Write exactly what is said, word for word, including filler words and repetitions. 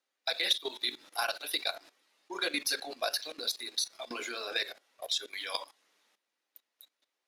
Aquest últim, ara traficant, organitza combats clandestins amb l'ajuda de Vega, el seu millor home.